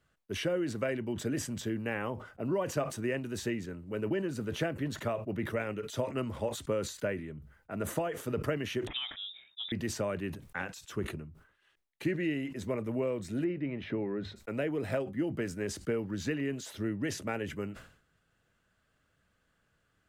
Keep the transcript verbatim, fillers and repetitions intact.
The show is available to listen to now and right up to the end of the season, when the winners of the Champions Cup will be crowned at Tottenham Hotspur Stadium and the fight for the Premiership will be decided at Twickenham. Q B E is one of the world's leading insurers, and they will help your business build resilience through risk management